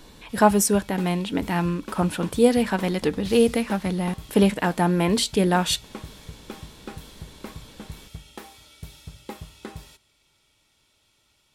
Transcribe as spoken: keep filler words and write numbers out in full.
Ich habe versucht, den Menschen mit dem zu konfrontieren, ich wollte darüber reden, ich wollte vielleicht auch dem Menschen die Last